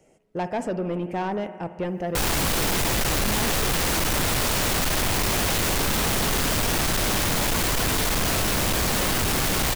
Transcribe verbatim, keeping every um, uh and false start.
La casa domenicale a pianta rettangolare.